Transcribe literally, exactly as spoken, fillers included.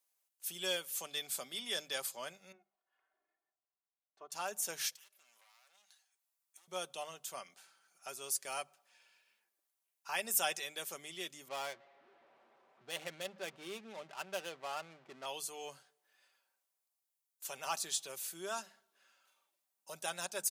viele von den Familien der Freunden total zerstritten waren über Donald Trump. Also es gab eine Seite in der Familie, die war vehement dagegen und andere waren genauso fanatisch dafür. Und dann hat er zu